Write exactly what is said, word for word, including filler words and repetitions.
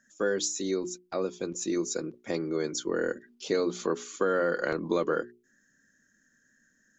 Fur seals, elephant seals and penguins were killed for fur and blubber.